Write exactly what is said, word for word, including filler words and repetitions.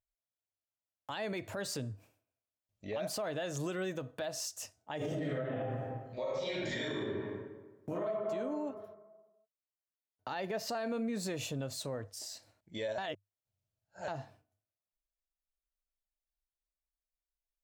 I am a person. Yeah. I'm sorry, that is literally the best I can do right now. What do you do? What do I do? I guess I'm a musician of sorts. Yeah. I, uh,